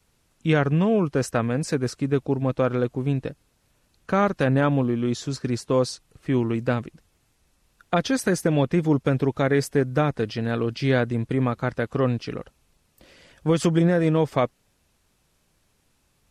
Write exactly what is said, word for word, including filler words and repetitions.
Iar Noul Testament se deschide cu următoarele cuvinte: Cartea neamului lui Iisus Hristos, fiul lui David. Acesta este motivul pentru care este dată genealogia din prima carte a Cronicilor. Voi sublinia din nou faptul